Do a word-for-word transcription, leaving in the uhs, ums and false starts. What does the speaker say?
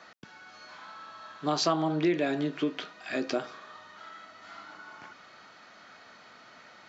На самом деле они тут это